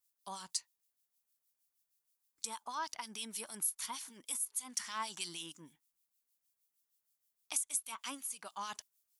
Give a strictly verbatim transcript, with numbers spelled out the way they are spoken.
Ort. Der Ort, an dem wir uns treffen, ist zentral gelegen. Es ist der einzige Ort,